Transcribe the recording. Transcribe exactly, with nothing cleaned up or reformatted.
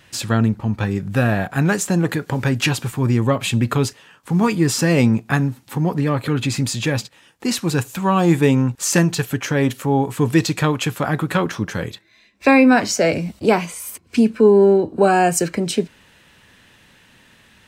surrounding Pompeii there. And let's then look at Pompeii just before the eruption, because from what you're saying and from what the archaeology seems to suggest, this was a thriving centre for trade, for, for viticulture, for agricultural trade. Very much so, yes. People were sort of contributing.